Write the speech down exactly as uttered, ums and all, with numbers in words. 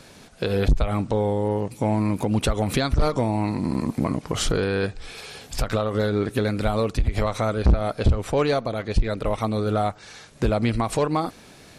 eh, estarán por, con, con mucha confianza, con bueno pues eh, está claro que el, que el entrenador tiene que bajar esa, esa euforia para que sigan trabajando de la, de la misma forma.